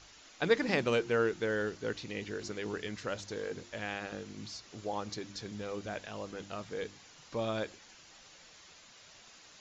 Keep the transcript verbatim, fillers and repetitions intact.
and they can handle it. They're they're they're teenagers, and they were interested and wanted to know that element of it. But